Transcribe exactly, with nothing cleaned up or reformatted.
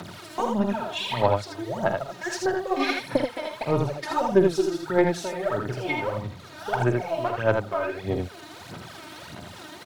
Oh my gosh, what's that? I was like, God, this is the greatest thing ever. Because he had invited me.